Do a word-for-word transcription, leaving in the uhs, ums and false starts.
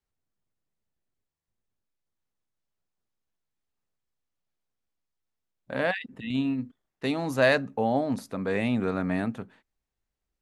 É, e tem, tem uns add-ons também do Elemento.